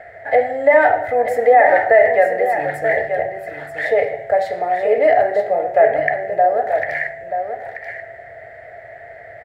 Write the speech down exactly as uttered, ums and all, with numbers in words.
എല്ലാ ഫ്രൂട്ട്സിൻ്റെയും അകത്തായിരിക്കും അതിൻ്റെ സീഡ്സ് ആയിരിക്കാം. പക്ഷേ കശുമാങ്ങയിൽ അതിൻ്റെ പുറത്താണ് ഉണ്ടാവുക ഉണ്ടാവുക